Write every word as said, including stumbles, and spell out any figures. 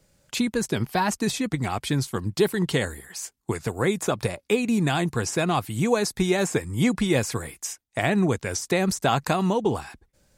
Cheapest and fastest shipping options from different carriers, with rates up to eighty-nine percent off U S P S and U P S rates. And with the Stamps dot com mobile app.